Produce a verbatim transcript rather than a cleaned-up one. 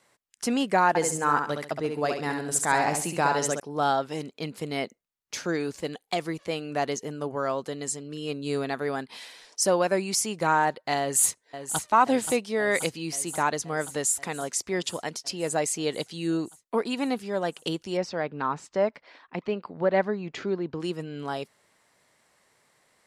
To me, God is not like a big white man in the sky. I see God as like love and infinite truth and everything that is in the world and is in me and you and everyone. So whether you see God as, as a father as, figure, as, if you as, see God as more as, of this kind of like spiritual entity as I see it, if you, or even if you're like atheist or agnostic, I think whatever you truly believe in life,